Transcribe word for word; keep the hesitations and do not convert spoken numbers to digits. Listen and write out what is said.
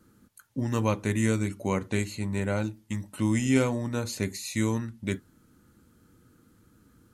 Una batería del cuartel general incluía una sección de